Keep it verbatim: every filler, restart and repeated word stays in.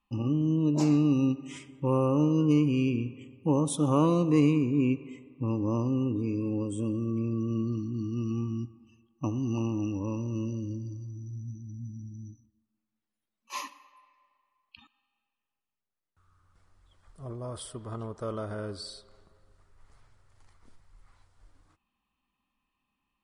وآله وصحبه وبارك وسلم أما بعد Allah subhanahu wa ta'ala has